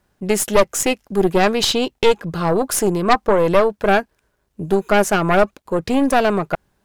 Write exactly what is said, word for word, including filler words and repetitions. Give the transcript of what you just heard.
Dyslexic भुरग्याविशीं एक भावूक cinema पळयले उपरांत दुकां सांबाळप कठीण जालां म्हाका.